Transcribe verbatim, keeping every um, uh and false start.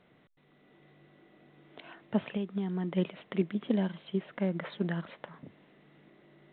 последняя модель истребителя российское государство